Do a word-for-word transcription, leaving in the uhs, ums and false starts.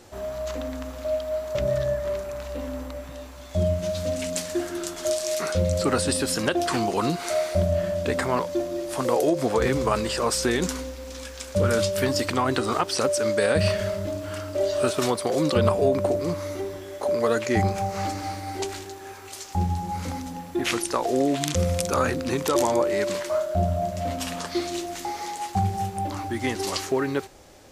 So, das ist jetzt der Neptunbrunnen. Den kann man von da oben, wo wir eben waren, nicht aussehen. Weil der befindet sich genau hinter so einem Absatz im Berg. Das heißt, wenn wir uns mal umdrehen, nach oben gucken, gucken wir dagegen. Jedenfalls da oben, da hinten hinter waren wir eben. Wir gehen jetzt mal vor den Neptunbrunnen.